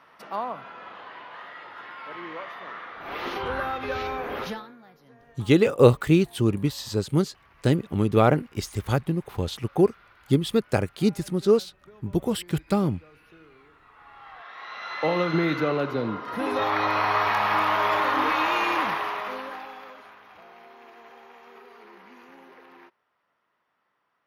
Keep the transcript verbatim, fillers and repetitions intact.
Oh. What are you watching? Love you. John Legend. ییٚلہِ ٲخری ژوٗرمِس حصس منٛز تٔمۍ امیدوارن استعفا دِنُک فٲصلہٕ کوٚر ییٚمِس مےٚ ترقی دِژمٕژ ٲس بہٕ گوس کیُتھ تام All of me, John Legend.